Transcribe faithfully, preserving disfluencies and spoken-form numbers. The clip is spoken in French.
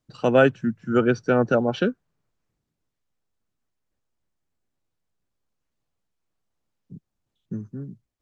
Travail, tu, tu veux rester à Intermarché? Mhm.